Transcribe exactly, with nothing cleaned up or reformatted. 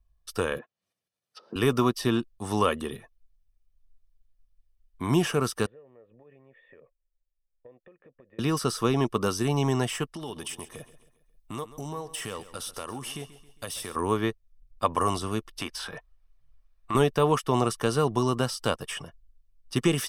Стая. Следователь в лагере. Миша рассказал на сборе не все. Он только поделился своими подозрениями насчет лодочника, но умолчал о старухе, о Серове, о бронзовой птице. Но и того, что он рассказал, было достаточно. Теперь все